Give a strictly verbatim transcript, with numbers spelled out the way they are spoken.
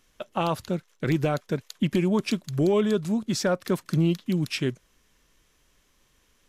автор, редактор и переводчик более двух десятков книг и учебников.